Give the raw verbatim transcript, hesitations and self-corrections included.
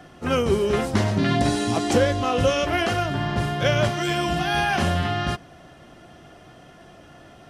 blues. I take my loving everywhere.